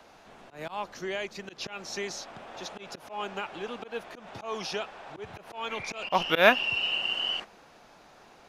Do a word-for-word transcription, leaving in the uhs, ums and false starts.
They are creating the chances. Just need to find that little bit of composure with the final touch. Ah be.